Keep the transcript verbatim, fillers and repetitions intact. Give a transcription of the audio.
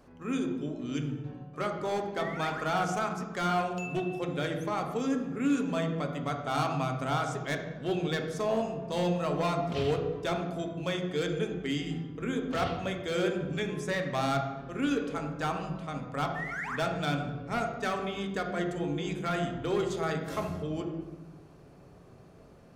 หรือผู้อื่นประกอบกับมาตราสามสิบเก้าบุคคลใดฝ่าฝืนหรือไม่ปฏิบัติตามมาตราสิบเอ็ดวงเล็บสองต้องระวางโทษจำคุกไม่เกินหนึ่งปีหรือปรับไม่เกินหนึ่งแสนบาทหรือทั้งจำทั้งปรับดังนั้นหากเจ้าหนี้จะไปทวงหนี้ใครโดยใช้คำพูด